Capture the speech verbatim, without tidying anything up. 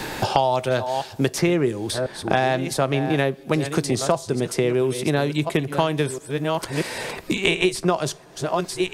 harder materials. Um, so I mean, you know, when you're cutting softer materials, you know, you can kind of, it's not as